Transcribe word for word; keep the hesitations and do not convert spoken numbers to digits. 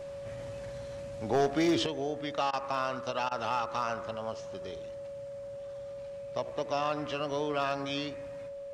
गोपीश गोपिका कांत राधा कांत नमस्ते। तप्त कांचन गौरांगी